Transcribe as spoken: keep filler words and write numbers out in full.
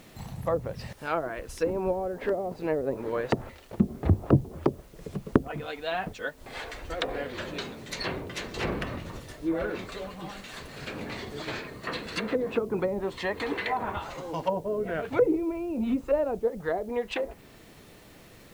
Perfect. All right, same water troughs and everything, boys. Like it like that? Sure. Try to grab your chicken. You heard. You say you're choking Banjo's chicken? Wow. Oh, no. What do you mean? He said I tried grabbing your chicken.